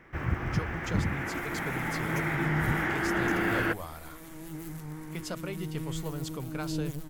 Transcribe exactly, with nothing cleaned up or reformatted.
čo účastníci expedície robili trinásteho januára. Keď sa prejdete po slovenskom krase,